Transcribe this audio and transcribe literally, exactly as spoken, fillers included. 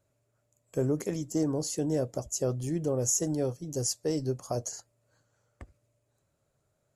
La localité est mentionnée à partir du dans la seigneurie d'Aspet et de Prat.